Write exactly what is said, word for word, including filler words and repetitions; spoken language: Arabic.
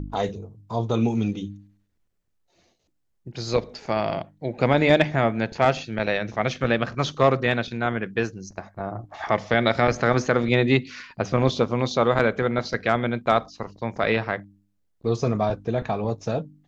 عادي هفضل مؤمن بيه. بالظبط. ف وكمان يعني احنا ما بندفعش الملايين، ما دفعناش ملايين، ما خدناش كارد يعني عشان نعمل البيزنس ده. احنا حرفيا خمسة خمسة آلاف جنيه دي، ألفين ونص ألفين ونص على الواحد، اعتبر نفسك يا عم ان انت قعدت صرفتهم في اي حاجه. بص انا بعت لك على الواتساب